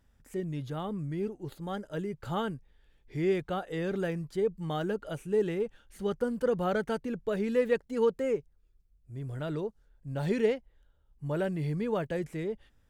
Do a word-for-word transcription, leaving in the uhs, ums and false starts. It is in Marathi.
चे निजाम मीर उस्मान अली खान हे एका एअरलाईनचे मालक असलेले स्वतंत्र भारतातील पहिले व्यक्ती होते. मी म्हणालो, "नाही रे! मला नेहमी वाटायचे